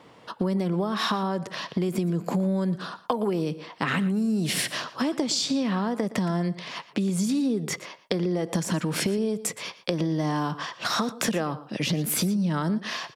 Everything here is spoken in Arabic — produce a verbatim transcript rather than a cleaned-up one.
وين الواحد لازم يكون قوي عنيف، وهذا الشيء عادة بيزيد التصرفات الخطرة جنسيا